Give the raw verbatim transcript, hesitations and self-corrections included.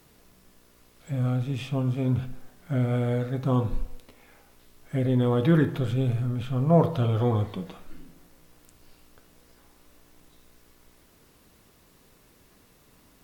ja siis on siin rida erinevaid üritusi, mis on noortele suunatud.